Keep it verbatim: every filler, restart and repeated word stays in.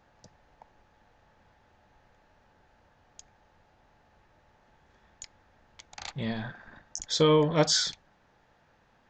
Yeah, so that's